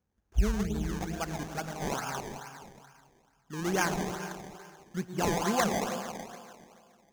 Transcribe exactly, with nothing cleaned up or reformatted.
พรุ่งนี้วันหยุดวันคราวรู้หรือยังหยุดยาวด้วย